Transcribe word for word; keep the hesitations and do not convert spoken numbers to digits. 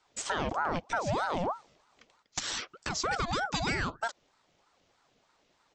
Sì, è così. Assolutamente no.